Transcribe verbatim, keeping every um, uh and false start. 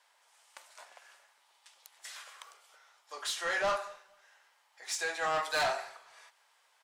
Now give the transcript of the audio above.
Look straight up, extend your arms down.